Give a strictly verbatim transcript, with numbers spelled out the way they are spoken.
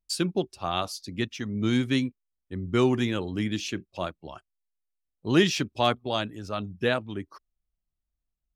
simple tasks to get you moving in building a leadership pipeline. A leadership pipeline is undoubtedly